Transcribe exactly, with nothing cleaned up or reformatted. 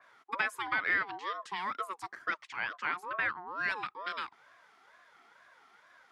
The best thing about Air Engine two is its encryption, drives in about one minute.